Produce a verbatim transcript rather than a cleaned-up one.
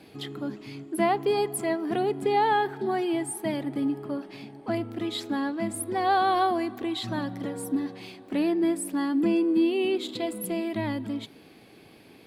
Заб'ється в грудях моє серденько. Ой, прийшла весна, ой, прийшла красна, принесла мені щастя й радощ.